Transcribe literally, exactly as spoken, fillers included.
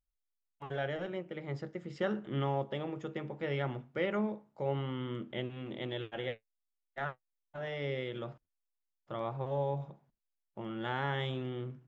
el área de la inteligencia artificial no tengo mucho tiempo que digamos, pero con, en, en el área de los trabajos online,